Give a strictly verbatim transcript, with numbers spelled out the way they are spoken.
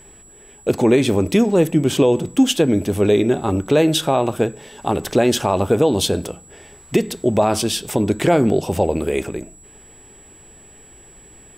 Het college van Tiel heeft nu besloten toestemming te verlenen aan, kleinschalige, aan het kleinschalige wellnesscenter. Dit op basis van de kruimelgevallenregeling.